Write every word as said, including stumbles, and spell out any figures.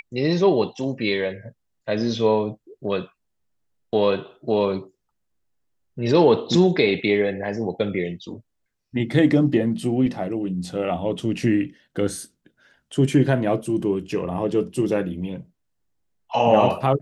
你是说我租别人，还是说我我我？你说我租给别人，还是我跟别人租？你可以跟别人租一台露营车，然后出去个十出去看你要租多久，然后就住在里面，然后哦，他